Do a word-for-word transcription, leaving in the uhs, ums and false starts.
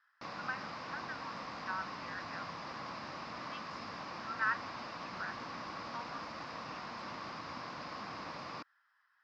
So my husband lost his job a year ago. Things dramatically changed for us, almost instantaneously.